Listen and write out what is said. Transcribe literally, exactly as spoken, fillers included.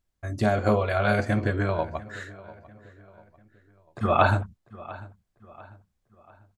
你进来陪我聊聊天，陪陪我吧，对吧？